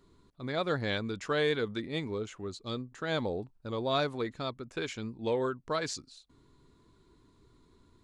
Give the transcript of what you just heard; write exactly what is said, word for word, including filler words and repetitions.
On the other hand, the trade of the English was untrammeled, and a lively competition lowered prices.